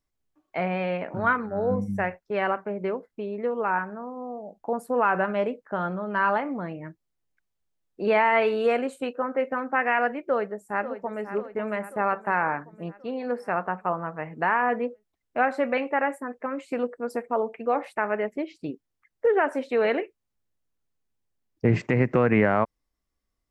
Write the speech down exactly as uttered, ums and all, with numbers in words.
É uma Hum, moça que ela perdeu o filho lá no consulado americano na Alemanha. E aí eles ficam tentando pagar ela de doida, sabe? O começo do filme é se ela tá mentindo, se ela tá falando a verdade. Eu achei bem interessante, que é um estilo que você falou que gostava de assistir. Tu já assistiu ele? Exterritorial.